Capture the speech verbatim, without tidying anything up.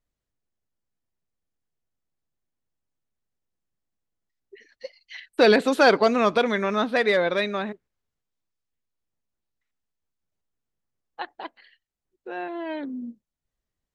Suele suceder cuando uno termina una serie, ¿verdad? Y no es...